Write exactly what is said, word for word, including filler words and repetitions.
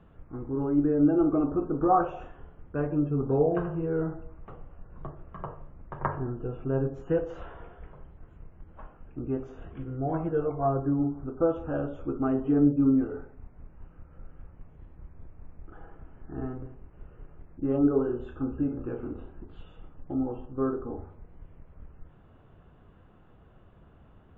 And then I'm going to put the brush back into the bowl here and just let it sit and get even more heated up while I do the first pass with my Gem Junior. And the angle is completely different. It's almost vertical.